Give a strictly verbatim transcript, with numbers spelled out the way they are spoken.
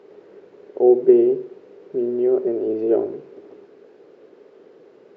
Obey, Mimeo and Ezion